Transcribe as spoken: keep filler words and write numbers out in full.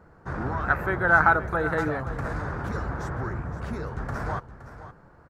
I figured out how to play Halo.